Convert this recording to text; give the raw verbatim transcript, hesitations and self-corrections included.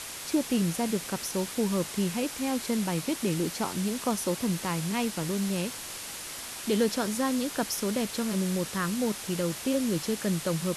Chưa tìm ra được cặp số phù hợp thì hãy theo chân bài viết để lựa chọn những con số thần tài ngay và luôn nhé. Để lựa chọn ra những cặp số đẹp cho ngày mùng một tháng một thì đầu tiên người chơi cần tổng hợp